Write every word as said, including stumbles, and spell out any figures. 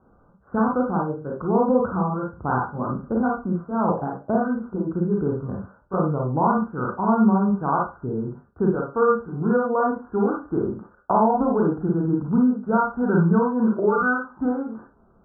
Shopify is the global commerce platform that helps you sell at every stage of your business, from the launch your online shop stage to the first real-life store stage, all the way to the did we just hit a million order stage.